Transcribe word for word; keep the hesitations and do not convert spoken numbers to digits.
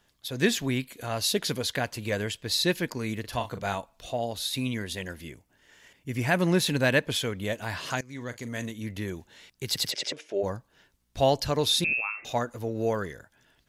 So this week, uh, six of us got together specifically to talk about Paul Senior's interview. If you haven't listened to that episode yet, I highly recommend that you do. It's for Paul Tuttle Senior, Heart of a Warrior.